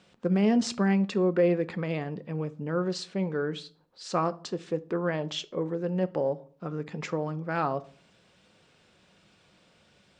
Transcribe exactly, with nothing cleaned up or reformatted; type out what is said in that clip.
The man sprang to obey the command and with nervous fingers sought to fit the wrench over the nipple of the controlling valve.